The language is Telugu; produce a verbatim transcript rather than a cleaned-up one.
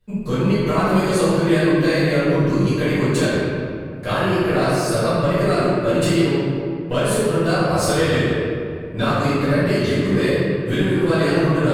కొన్ని ప్రాథమిక సౌకర్యాలు ఉంటాయని అనుకుంటూ ఇక్కడికి వచ్చాను, కానీ ఇక్కడ సగం పరికరాలు పనిచేయవు. పరిశుభ్రత అసలే లేదు. నాకు ఇంతకంటే ఎక్కువే విలువివ్వాలి అనుకుంటున్నాను.